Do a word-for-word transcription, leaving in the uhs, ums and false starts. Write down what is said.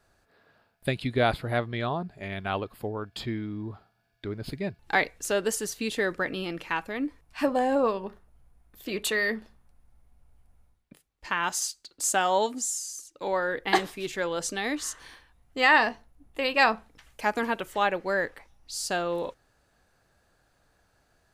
Thank you guys for having me on, and I look forward to doing this again. All right, so this is future Brittany and Catherine. Hello, future past selves or and future listeners. Yeah, there you go. Catherine had to fly to work, so